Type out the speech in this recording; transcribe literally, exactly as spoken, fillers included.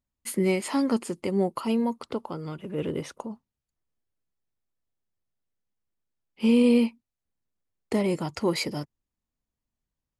ですね。さんがつってもう開幕とかのレベルですか？ええー、誰が投手だ。